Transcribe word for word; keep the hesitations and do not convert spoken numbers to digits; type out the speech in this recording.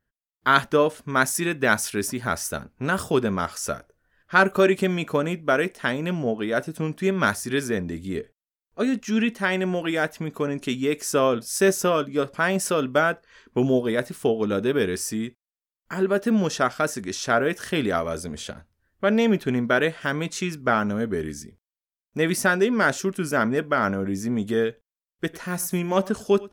اهداف مسیر دسترسی هستن، نه خود مقصد. هر کاری که میکنید برای تعیین موقعیتتون توی مسیر زندگیه. آیا جوری تعیین موقعیت میکنید که یک سال، سه سال یا پنج سال بعد به موقعیت فوق‌العاده برسید؟ البته مشخصه که شرایط خیلی عوض میشن و نمیتونیم برای همه چیز برنامه بریزیم. نویسنده مشهور تو زمینه برنامه‌ریزی میگه به تصمیمات خود